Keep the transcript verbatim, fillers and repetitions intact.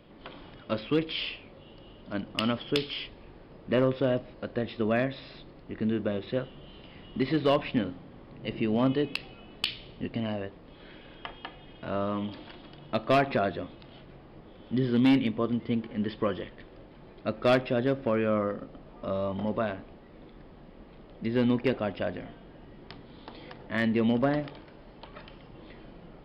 a switch, an on-off switch that also have attached the wires. You can do it by yourself. This is optional. If you want it, you can have it. Um, a car charger. This is the main important thing in this project. A car charger for your uh, mobile. This is a Nokia car charger. And your mobile